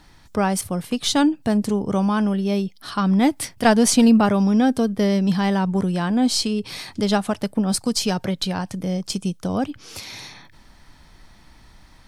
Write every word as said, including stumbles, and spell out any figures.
Prize for Fiction pentru romanul ei Hamnet, tradus și în limba română, tot de Mihaela Buruiană și deja foarte cunoscut și apreciat de cititori.